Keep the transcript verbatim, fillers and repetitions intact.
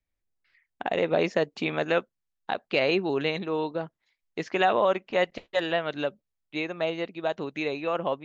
अरे भाई सच्ची मतलब, अब क्या ही बोले इन लोगों का। इसके अलावा और क्या चल रहा है मतलब? ये तो मैनेजर की बात होती रहेगी, और हॉबी